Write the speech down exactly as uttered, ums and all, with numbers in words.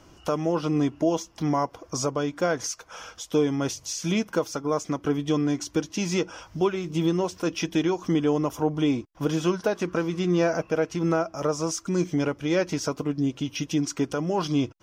Таможенный пост МАП Забайкальск. Стоимость слитков, согласно проведенной экспертизе, более девяноста четырёх миллионов рублей. В результате проведения оперативно-розыскных мероприятий сотрудники Читинской таможни